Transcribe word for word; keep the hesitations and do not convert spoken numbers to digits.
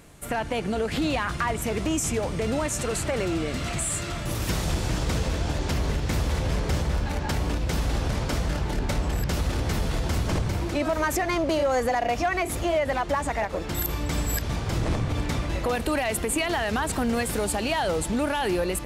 Nuestra tecnología al servicio de nuestros televidentes. Información en vivo desde las regiones y desde la Plaza Caracol. Cobertura especial además con nuestros aliados, Blue Radio, el